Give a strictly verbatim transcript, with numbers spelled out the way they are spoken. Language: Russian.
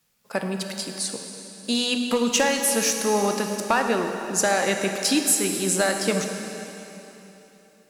кормить птицу. И получается, что вот этот Павел за этой птицей и за тем, что